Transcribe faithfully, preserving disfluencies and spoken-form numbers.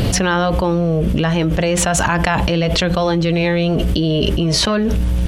relacionado con las empresas A C A Electrical Engineering y Insol.